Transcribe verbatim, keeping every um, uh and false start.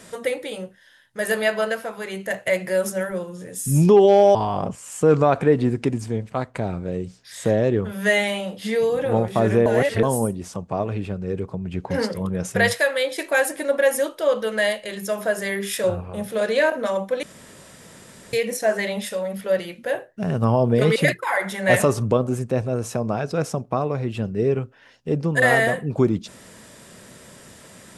um tempinho. Mas a minha banda favorita é Guns N' Roses. Nossa, eu não acredito que eles vêm pra cá, velho. Sério? Vem, juro, Vamos juro fazer por hoje Deus. onde? São Paulo, Rio de Janeiro, como de costume, assim? Praticamente quase que no Brasil todo, né? Eles vão fazer show em Aham. Florianópolis e eles fazerem show em Floripa. É, Que eu me normalmente recorde, né? essas bandas internacionais ou é São Paulo ou é Rio de Janeiro, e do nada É, um Curitiba.